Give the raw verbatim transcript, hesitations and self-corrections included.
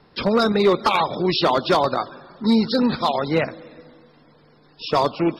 从来没有大呼小叫的，你真讨厌。小猪